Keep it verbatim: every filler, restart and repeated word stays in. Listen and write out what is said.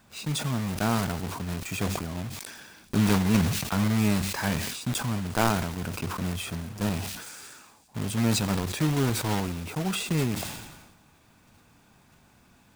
신청합니다 라고 보내주셨고요. 은정님 악뮤의 달 신청합니다 라고 이렇게 보내주셨는데, 어, 요즘에 제가 너튜브에서 이 혁오씨